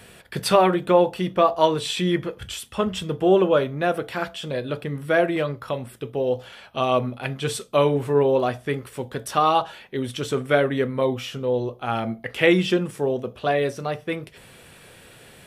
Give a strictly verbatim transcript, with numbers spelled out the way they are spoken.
Qatari goalkeeper Al-Shib just punching the ball away, never catching it, looking very uncomfortable. Um, and just overall, I think for Qatar, it was just a very emotional um, occasion for all the players. And I think